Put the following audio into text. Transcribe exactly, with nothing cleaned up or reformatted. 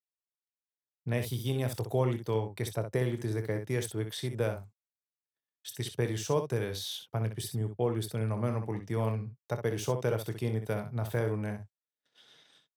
να έχει γίνει αυτοκόλλητο και στα τέλη της δεκαετίας του εξήντα στις περισσότερες πανεπιστημίου πόλεις των Ηνωμένων Πολιτειών τα περισσότερα αυτοκίνητα να φέρουν